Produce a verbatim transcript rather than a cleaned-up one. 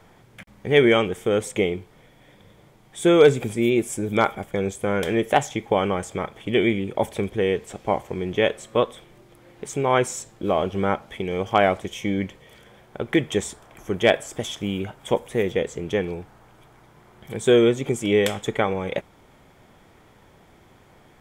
And here we are in the first game. So as you can see, it's the map Afghanistan, and it's actually quite a nice map. You don't really often play it apart from in Jets, but it's a nice large map, you know, high altitude, uh, good just for Jets, especially top tier Jets in general. And so as you can see here, I took out my